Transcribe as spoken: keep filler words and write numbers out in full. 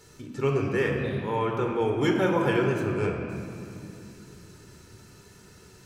들었는데 네. 어, 일단 뭐 오일팔과 관련해서는